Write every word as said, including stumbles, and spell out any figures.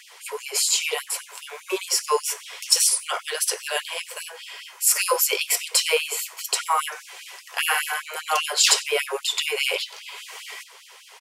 for his students and for many schools. It's just not realistic. They don't have the skills, the expertise, the time, um, the knowledge to be able to do that.